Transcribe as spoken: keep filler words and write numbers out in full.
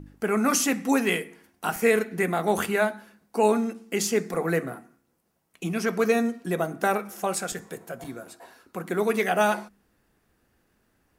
Pero no se puede hacer demagogia con ese problema y no se pueden levantar falsas expectativas, porque luego llegará